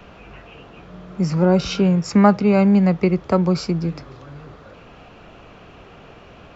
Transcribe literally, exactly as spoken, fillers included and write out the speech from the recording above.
извращенец смотри амина перед тобой сидит